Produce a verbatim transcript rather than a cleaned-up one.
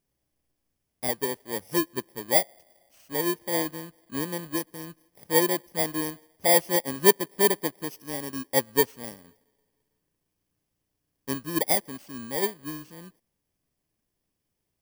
I therefore hate the corrupt, slave-holding, women-whipping, cradle-plundering, partial and hypocritical Christianity of this land. Indeed, I can see no reason